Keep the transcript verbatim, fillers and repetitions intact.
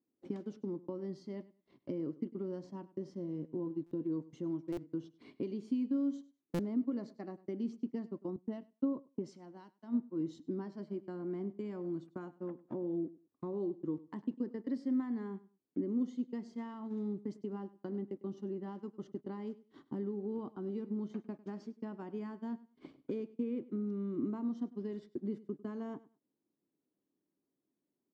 como poden ser eh, o Círculo das Artes e o Auditorio Fusión Os Ventos, elixidos tamén polas características do concerto que se adaptan pois máis axeitadamente a un espazo ou a outro. A cincuenta e tres semana de música xa un festival totalmente consolidado pois que trae a Lugo a mellor música clásica variada e que mm, vamos a poder disfrutala